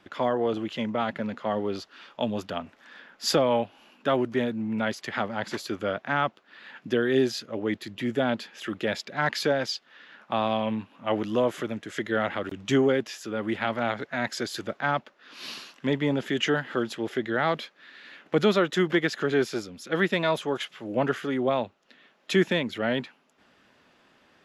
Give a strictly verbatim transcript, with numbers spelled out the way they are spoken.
The car was, we came back and the car was almost done. So that would be nice to have access to the app. There is a way to do that through guest access. Um, I would love for them to figure out how to do it so that we have access to the app. Maybe in the future, Hertz will figure out. But those are two biggest criticisms. Everything else works wonderfully well. Two things, right?